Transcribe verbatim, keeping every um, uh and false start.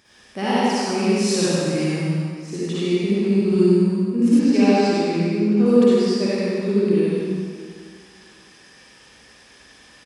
That's great stuff, man, said Jacob in gloom, enthusiastically, and the poet was concluded.